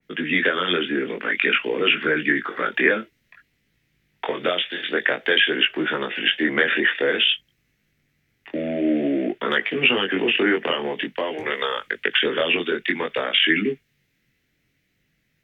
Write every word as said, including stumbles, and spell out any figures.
ότι βγήκαν άλλες δύο ευρωπαϊκές χώρες, Βέλγιο και Κροατία, κοντά στις δεκατέσσερις που είχαν αθροιστεί μέχρι χθες, που ανακοίνωσαν ακριβώς το ίδιο πράγμα, ότι υπάρχουν να επεξεργάζονται αιτήματα ασύλου